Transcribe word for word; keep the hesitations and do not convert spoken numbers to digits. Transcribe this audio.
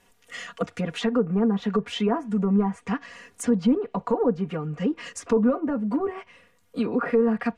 Od pierwszego dnia naszego przyjazdu do miasta co dzień około dziewiątej spogląda w górę i uchyla kapelusz.